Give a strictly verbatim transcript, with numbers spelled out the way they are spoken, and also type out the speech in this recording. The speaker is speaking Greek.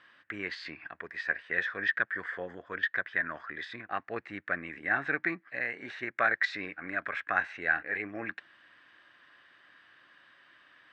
πίεση από τις αρχές, χωρίς κάποιο φόβο, χωρίς κάποια ενόχληση. Από ό,τι είπαν οι ίδιοι άνθρωποι, ε, είχε υπάρξει μια προσπάθεια ρημούλκη